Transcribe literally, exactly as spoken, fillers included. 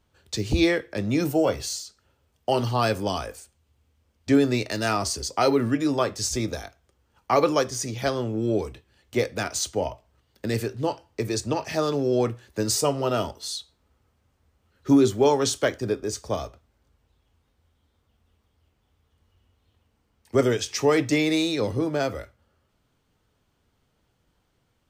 to hear a new voice on Hive Live doing the analysis. I would really like to see that. I would like to see Helen Ward get that spot. And if it's not, if it's not Helen Ward, then someone else who is well respected at this club. Whether it's Troy Deeney or whomever.